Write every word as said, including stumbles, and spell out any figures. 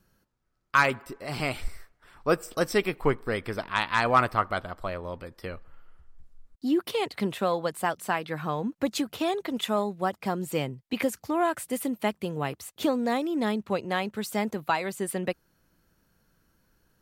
I hey, let's let's take a quick break because I, I want to talk about that play a little bit too. You can't control what's outside your home, but you can control what comes in. Because Clorox disinfecting wipes kill ninety-nine point nine percent of viruses and bacteria.